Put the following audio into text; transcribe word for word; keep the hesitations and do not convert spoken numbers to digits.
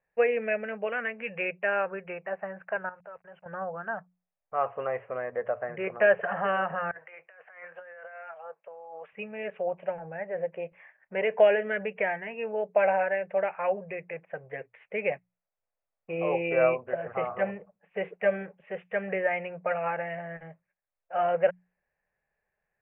वही मैंने बोला ना कि डेटा, अभी डेटा साइंस का नाम तो आपने सुना होगा ना। हाँ सुना ही सुना है, डेटा साइंस सुना डेटा है। हाँ हाँ डेटा साइंस वगैरह, तो उसी में सोच रहा हूँ मैं। जैसे कि मेरे कॉलेज में अभी क्या है ना कि वो पढ़ा रहे हैं थोड़ा आउटडेटेड सब्जेक्ट्स, ठीक है, ओके कि आउटडेटेड, हाँ हाँ। सिस्टम सिस्टम सिस्टम डिजाइनिंग पढ़ा रहे हैं। अ, अगर